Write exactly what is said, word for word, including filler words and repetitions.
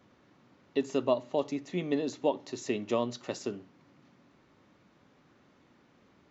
it's about forty three minutes' walk to Saint John's Crescent.